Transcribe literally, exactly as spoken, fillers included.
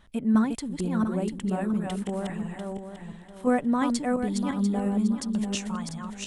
It might have been a great moment for her, for it might have been a moment of triumph.